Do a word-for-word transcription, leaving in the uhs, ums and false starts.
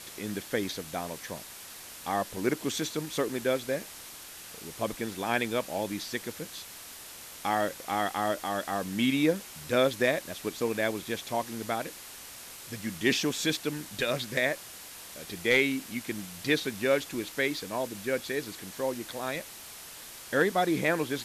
in the face of Donald Trump. Our political system certainly does that. Republicans lining up all these sycophants. Our, our, our, our, our media does that. That's what Soledad was just talking about it. The judicial system does that. Uh, today, you can diss a judge to his face, and all the judge says is control your client. Everybody handles this